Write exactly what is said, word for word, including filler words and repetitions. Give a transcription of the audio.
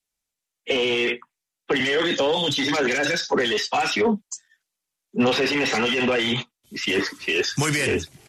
Eh, primero que todo, muchísimas gracias por el espacio. No sé si me están oyendo ahí. Si es, si es, Muy bien. Si es.